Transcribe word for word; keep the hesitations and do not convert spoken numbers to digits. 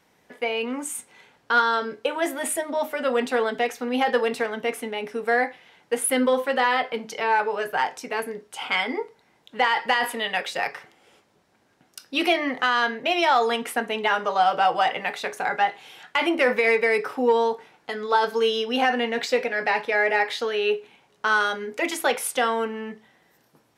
things. Um, it was the symbol for the Winter Olympics. When we had the Winter Olympics in Vancouver, the symbol for that, in, uh, what was that, two thousand ten? That, that's an Inukshuk. You can, um, maybe I'll link something down below about what Inukshuks are, but I think they're very, very cool and lovely. We have an Inukshuk in our backyard, actually. Um, they're just like stone